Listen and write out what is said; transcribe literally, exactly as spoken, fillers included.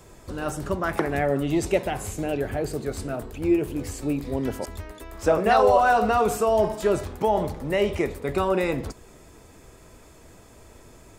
Nelson, come back in an hour and you just get that smell. Your house will just smell beautifully sweet, wonderful. So no oil, no salt, just bump, naked. They're going in.